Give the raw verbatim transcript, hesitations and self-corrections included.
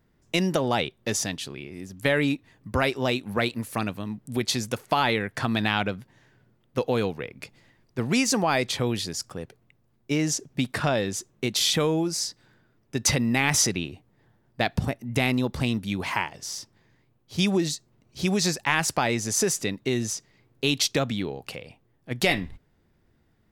in the light, essentially. It's very bright light right in front of him, which is the fire coming out of the oil rig. The reason why I chose this clip is because it shows the tenacity that Pla- Daniel Plainview has. He was he was just asked by his assistant, is H W okay? Again,